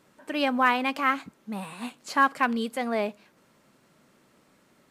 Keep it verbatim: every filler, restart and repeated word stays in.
เตรียมไว้นะคะแหมชอบคำนี้จังเลย